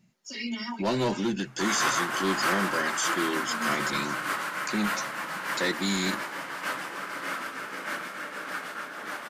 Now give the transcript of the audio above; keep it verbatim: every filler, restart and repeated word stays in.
Well-noted pieces include Rembrandt School's painting Clint Tabie